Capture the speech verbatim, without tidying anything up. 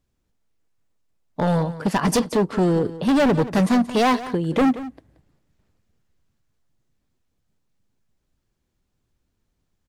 어, 그래서 아직도 그 해결을 못한 상태야? 그 일은?